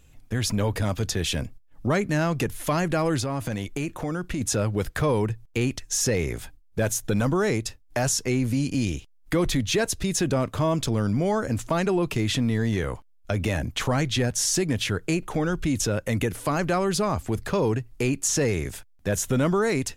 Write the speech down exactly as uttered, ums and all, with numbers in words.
There's no competition. Right now, get five dollars off any eight-corner pizza with code eight save. That's the number eight, S A V E. Go to jets pizza dot com to learn more and find a location near you. Again, try Jet's signature eight-corner pizza and get five dollars off with code eight save. That's the number eight,